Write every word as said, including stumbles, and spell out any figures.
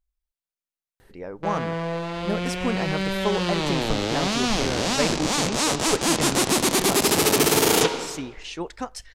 Video one. Now at this point I have the full editing functionality of Halo available to me, so I'm quickly going to use the C shortcut